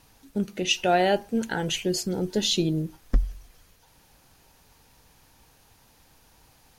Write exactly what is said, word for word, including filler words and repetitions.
und gesteuerten Anschlüssen unterschieden.